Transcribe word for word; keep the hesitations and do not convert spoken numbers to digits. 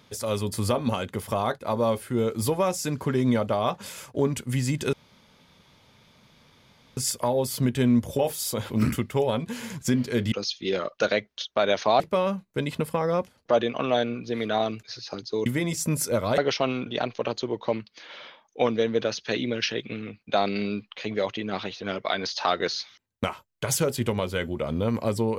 Ist also Zusammenhalt gefragt, aber für sowas sind Kollegen ja da. Und wie sieht es aus mit den Profs und Tutoren? Sind äh, die, dass wir direkt bei der Fahrt, wenn ich eine Frage habe? Bei den Online-Seminaren ist es halt so, die wenigstens erreichen, schon die Antwort dazu bekommen. Und wenn wir das per E-Mail schicken, dann kriegen wir auch die Nachricht innerhalb eines Tages. Na, das hört sich doch mal sehr gut an, ne? Also